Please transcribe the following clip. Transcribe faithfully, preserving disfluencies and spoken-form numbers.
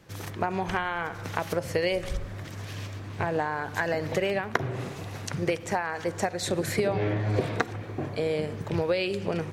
Vamos a, a proceder a la, a la entrega de esta, de esta resolución. Eh, como veis, bueno,